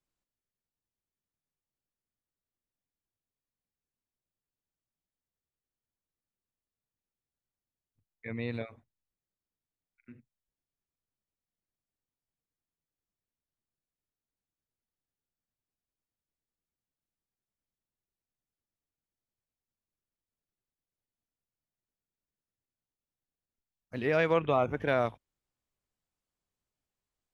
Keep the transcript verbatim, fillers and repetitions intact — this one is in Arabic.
جميلة. ال إيه آي برضو على فكرة